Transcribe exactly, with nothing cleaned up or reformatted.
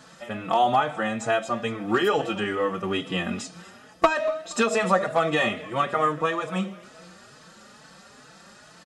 and all my friends have something real to do over the weekends. But still seems like a fun game. You want to come over and play with me?